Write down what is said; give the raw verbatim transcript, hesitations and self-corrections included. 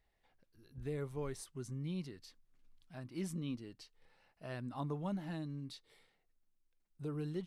their voice was needed and is needed. Um, on the one hand, the religion